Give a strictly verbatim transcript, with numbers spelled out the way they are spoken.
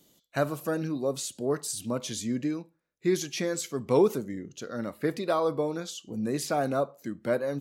Have a friend who loves sports as much as you do? Here's a chance for both of you to earn a fifty dollars bonus when they sign up through BetMGM.